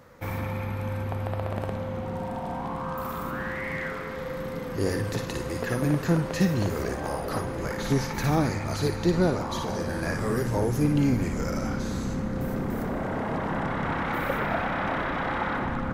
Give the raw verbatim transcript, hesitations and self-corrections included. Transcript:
The entity becoming continually more complex with time as it develops within an ever-evolving universe.